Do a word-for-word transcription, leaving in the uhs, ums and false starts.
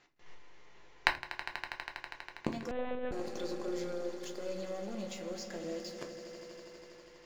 Меня завтра загружают, что я не могу ничего сказать.